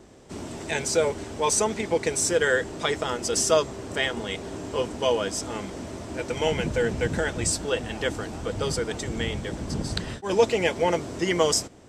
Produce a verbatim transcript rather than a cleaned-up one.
And so, while some people consider pythons a subfamily of boas, um, at the moment they're, they're currently split and different, but those are the two main differences. We're looking at one of the most